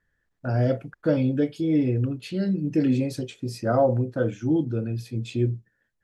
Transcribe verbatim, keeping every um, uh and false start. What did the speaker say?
Na época ainda que não tinha inteligência artificial, muita ajuda nesse sentido.